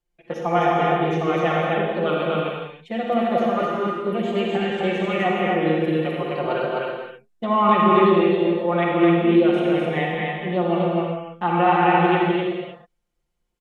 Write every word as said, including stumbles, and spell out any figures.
একটা সময় আছে, এই সময়টা আমাকে করতে পারবে না, সেরকম একটা সময় করে সেইখানে সেই সময় আপনি চিন্তা করতে পারতে পারেন। যেমন অনেকগুলি অনেকগুলি আছে এখানে, যেমন আমরা